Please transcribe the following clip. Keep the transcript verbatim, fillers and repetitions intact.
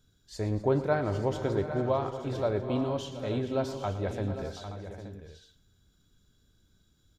Se encuentra en los bosques de Cuba, Isla de Pinos e islas adyacentes.